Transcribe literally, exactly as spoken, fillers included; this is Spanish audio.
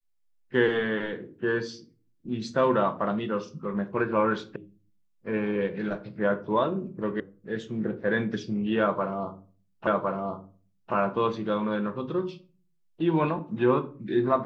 que, que es, instaura para mí los, los mejores valores eh, en la sociedad actual. Creo que es un referente, es un guía para, para, para, para todos y cada uno de nosotros. Y bueno, yo es la,